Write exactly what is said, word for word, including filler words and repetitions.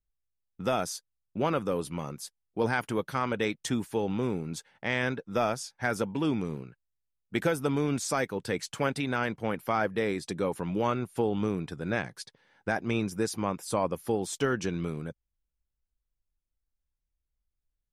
Thus, one of those months will have to accommodate two full moons and, thus, has a blue moon. Because the moon's cycle takes twenty-nine point five days to go from one full moon to the next, that means this month saw the full sturgeon moon at